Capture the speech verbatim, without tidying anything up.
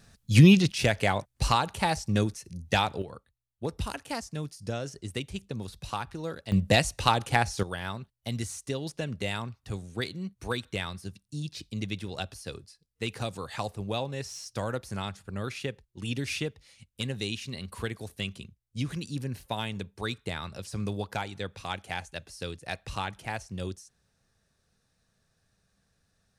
you need to check out podcast notes dot org. What Podcast Notes does is they take the most popular and best podcasts around and distills them down to written breakdowns of each individual episodes. They cover health and wellness, startups and entrepreneurship, leadership, innovation, and critical thinking. You can even find the breakdown of some of the What Got You There podcast episodes at podcast notes.